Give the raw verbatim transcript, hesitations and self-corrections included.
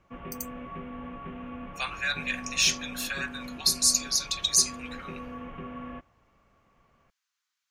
Wann werden wir endlich Spinnfäden in großem Stil synthetisieren können?